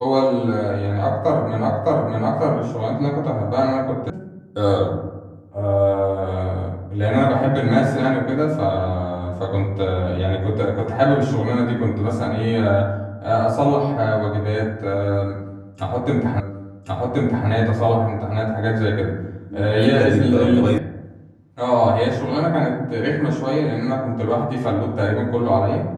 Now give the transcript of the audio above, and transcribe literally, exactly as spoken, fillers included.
هو ال- يعني اكتر من اكتر من اكتر الشغلانات اللي انا كنت بحبها ان انا كنت آه آه لان انا بحب الماس يعني وكده ف فكنت آه، يعني كنت كنت حابب الشغلانه دي. كنت مثلا ايه آه، آه، اصلح آه، واجبات، آه، احط امتحانات احط امتحانات اصلح امتحانات، حاجات زي كده. آه، هي انت ال... انت ال... اه هي الشغلانه كانت رخمه شويه لان انا كنت لوحدي، فاللود تقريبا كله عليا.